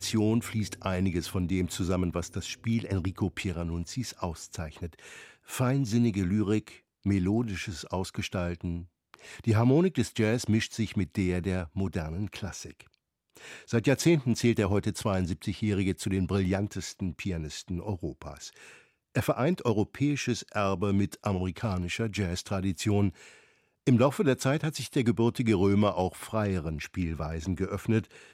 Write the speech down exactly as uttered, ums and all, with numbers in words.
fließt einiges von dem zusammen, was das Spiel Enrico Pieranunzis auszeichnet. Feinsinnige Lyrik, melodisches Ausgestalten. Die Harmonik des Jazz mischt sich mit der der modernen Klassik. Seit Jahrzehnten zählt der heute zweiundsiebzigjährige zu den brillantesten Pianisten Europas. Er vereint europäisches Erbe mit amerikanischer Jazztradition. Im Laufe der Zeit hat sich der gebürtige Römer auch freieren Spielweisen geöffnet,